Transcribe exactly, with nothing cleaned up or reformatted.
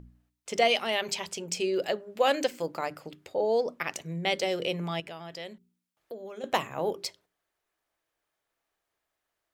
Today I am chatting to a wonderful guy called Paul at Meadow in My Garden, all about